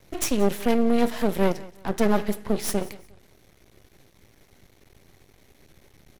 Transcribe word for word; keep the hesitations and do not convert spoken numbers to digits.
Ti yw'r ffrind mwyaf hyfryd, a dyna'r peth pwysig.